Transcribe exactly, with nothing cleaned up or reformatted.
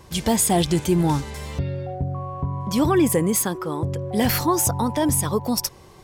du passage de témoin. Durant les années cinquante, la France entame sa reconstruction.